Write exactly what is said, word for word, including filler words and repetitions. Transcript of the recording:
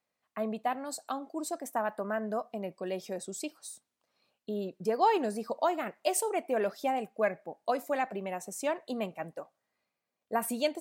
a invitarnos a un curso que estaba tomando en el colegio de sus hijos. Y llegó y nos dijo, oigan, es sobre teología del cuerpo. Hoy fue la primera sesión y me encantó. La siguiente